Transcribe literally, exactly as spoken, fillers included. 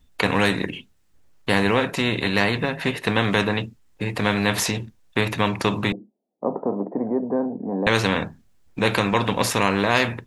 كان قليل. يعني دلوقتي اللعيبة في اهتمام بدني، في اهتمام نفسي، في اهتمام طبي أكتر بكتير جدا من لعيبة زمان. ده كان برضو مؤثر على اللاعب